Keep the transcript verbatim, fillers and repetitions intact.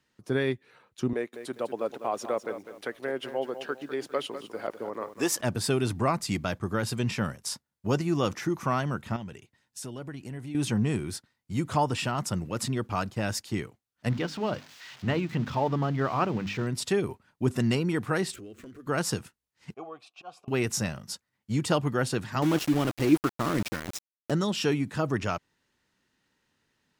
today to make to double that deposit up and take advantage of all the Turkey Day specials that they have going on. This episode is brought to you by Progressive Insurance. Whether you love true crime or comedy, celebrity interviews or news, you call the shots on what's in your podcast queue. And guess what? Now you can call them on your auto insurance too with the Name Your Price tool from Progressive. It works just the way it sounds. You tell Progressive how much you want to pay for car insurance, and they'll show you coverage options.